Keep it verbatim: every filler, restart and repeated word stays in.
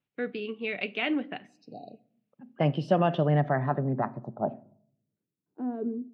for being here again with us today. Thank you so much, Alina, for having me back. It's a pleasure. Um,